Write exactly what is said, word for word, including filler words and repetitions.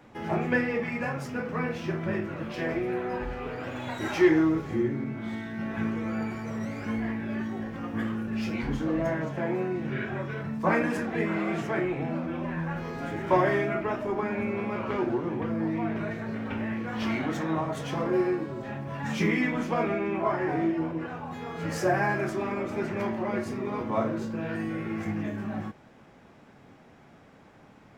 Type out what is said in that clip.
And maybe that's the price you pay for the change that you refuse. Choose a life and find as it bees rain. To find a breath of wind that blow away. She was a lost child, she was running wild. She said as long as there's no price in love I'll stay.